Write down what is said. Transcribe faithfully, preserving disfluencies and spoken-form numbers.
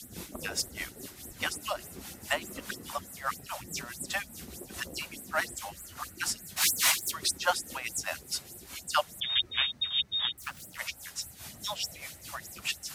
Just you. Guess what? Now you can fill up your account with yours too. With the T V price tool for Listen. It works just the way it sounds. You tell me. You'll show you for options.